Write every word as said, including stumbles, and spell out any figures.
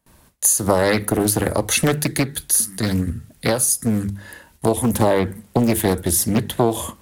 zwei größere Abschnitte gibt. Den ersten Wochenteil ungefähr bis Mittwoch